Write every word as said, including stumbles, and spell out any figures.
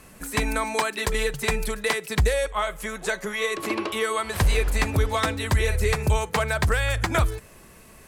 See no more debating, today, today, our future creating. Here when me stating, we want the rating. Hope and I pray, no.